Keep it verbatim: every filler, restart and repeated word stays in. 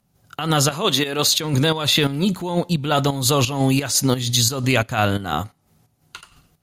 A na zachodzie rozciągnęła się nikłą i bladą zorzą jasność zodyakalna.